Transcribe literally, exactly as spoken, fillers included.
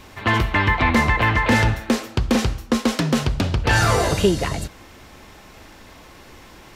Okay, guys.